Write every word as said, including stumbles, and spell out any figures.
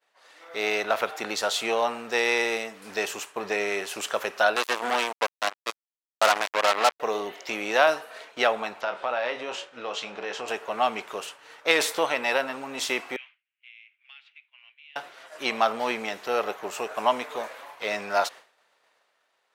Eh, la fertilización de, de, sus, de sus cafetales es muy importante para mejorar la productividad y aumentar para ellos los ingresos económicos. Esto genera en el municipio eh, más economía y más movimiento de recursos económicos en las